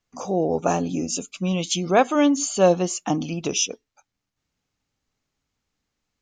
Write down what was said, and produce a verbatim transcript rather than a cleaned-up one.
core values of community reverence, service, and leadership.